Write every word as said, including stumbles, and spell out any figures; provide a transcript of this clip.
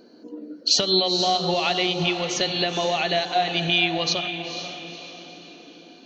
صلى الله عليه وسلم وعلى آله وصحبه